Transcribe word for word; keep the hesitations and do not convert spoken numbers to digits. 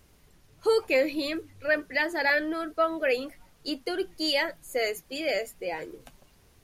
Hockenheim reemplazará Nürburgring y Turquía se despide este año.